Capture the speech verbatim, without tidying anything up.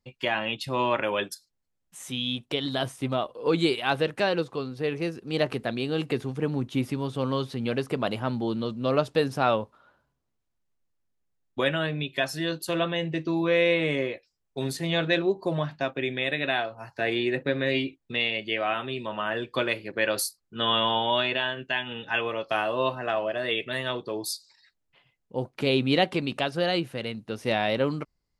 que han hecho revuelto. Sí, qué lástima. Oye, acerca de los conserjes, mira que también el que sufre muchísimo son los señores que manejan bus. ¿No, no lo has pensado? Bueno, en mi caso yo solamente tuve un señor del bus como hasta primer grado, hasta ahí después me, di- me llevaba mi mamá al colegio, pero s- no eran tan alborotados a la hora de irnos en autobús. Ok, mira que mi caso era diferente. O sea, era un